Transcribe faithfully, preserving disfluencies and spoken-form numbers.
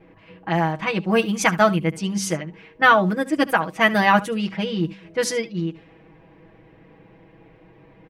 呃，它也不会影响到你的精神。那我们的这个早餐呢，要注意可以就是以